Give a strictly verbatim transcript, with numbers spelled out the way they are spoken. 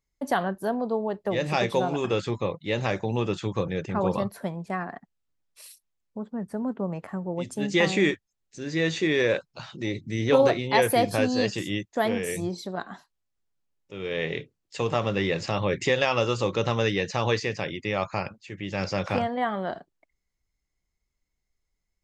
讲了这么多，我都沿是不知道海公路的答案。出口，沿海公路的出口，你有听好，我过吗？先存下来。我怎么这么多没看过？我你直接去，金刚直接去你你用搜 的音乐平台直接 S H E 去一对专辑是吧？对，抽他们的演唱会，天亮了这首歌他们的演唱会现场一定要看，去 B 站上看。天亮了，